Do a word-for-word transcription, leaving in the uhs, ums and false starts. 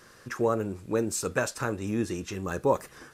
each one and when's the best time to use each in my book.